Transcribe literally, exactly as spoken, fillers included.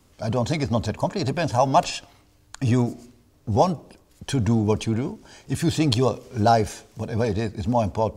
I don't think it's not that complicated. It depends how much you want to do what you do. If you think your life, whatever it is, is more important